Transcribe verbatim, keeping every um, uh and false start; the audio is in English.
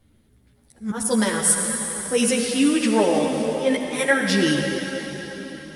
Muscle mass plays a huge role in energy.